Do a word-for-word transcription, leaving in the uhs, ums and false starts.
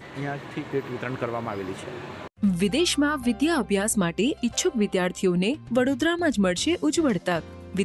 અહીંયાથી કીટ વિતરણ કરવામાં આવેલી છે. વિદેશમાં વિદ્યા અભ્યાસ માટે ઈચ્છુક વિદ્યાર્થીઓને વડોદરામાં જ મળશે ઉજ્જવળ તક.